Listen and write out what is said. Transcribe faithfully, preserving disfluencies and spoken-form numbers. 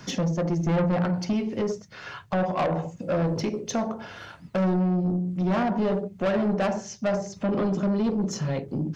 Schwester, die sehr, sehr aktiv ist, auch auf äh, TikTok. Ähm, ja, wir wollen das, was von unserem Leben zeigen.